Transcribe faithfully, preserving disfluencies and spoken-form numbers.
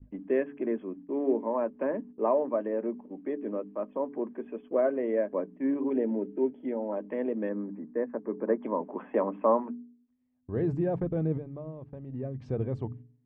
vitesse que les autos auront atteint. Là, on va les regrouper de notre façon pour que ce soit les voitures ou les motos qui ont atteint les mêmes vitesses à peu près qui vont courser ensemble. Race D A fait un événement familial qui s'adresse aux